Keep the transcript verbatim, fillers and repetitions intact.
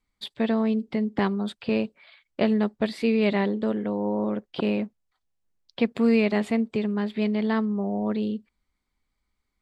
pero intentamos que él no percibiera el dolor, que, que pudiera sentir más bien el amor y,